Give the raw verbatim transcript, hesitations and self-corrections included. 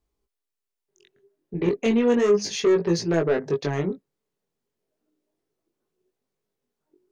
Did anyone else share this lab at the time?